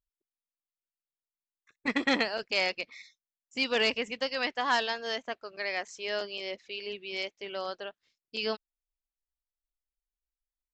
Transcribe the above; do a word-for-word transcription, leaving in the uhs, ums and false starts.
Okay, okay. Sí, pero es que siento que me estás hablando de esta congregación y de Philip y de esto y lo otro. Y como,